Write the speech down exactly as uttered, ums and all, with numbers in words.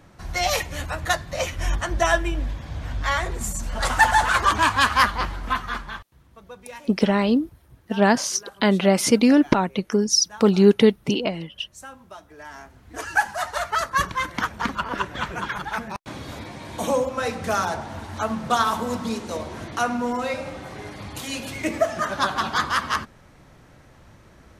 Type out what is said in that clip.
Te, ang kate, ang daming ants. Grime, rust, and residual particles polluted the air. Oh my God! Ang baho dito. Amoy kiki.